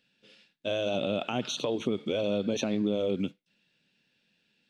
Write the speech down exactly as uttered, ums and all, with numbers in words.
uh, aangeschoven uh, bij zijn uh,